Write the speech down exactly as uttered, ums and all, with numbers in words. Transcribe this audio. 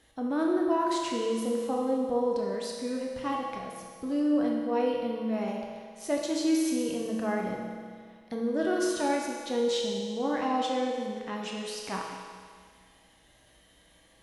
Among the box trees and fallen boulders grew hepaticas, blue and white and red, such as you see in the garden, and little stars of gentian more azure than the azure sky.